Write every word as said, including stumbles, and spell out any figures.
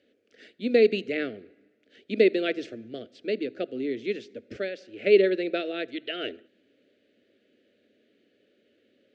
You may be down. You may have been like this for months, maybe a couple of years. You're just depressed. You hate everything about life. You're done.